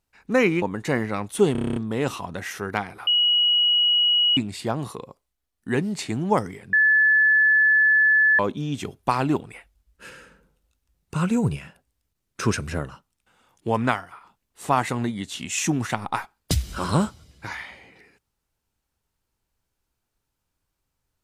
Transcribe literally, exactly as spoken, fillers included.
那一我们镇上最美好的时代了，并祥和，人情味儿也。到一九八六年，八六年，出什么事了？我们那儿啊，发生了一起凶杀案。啊？哎。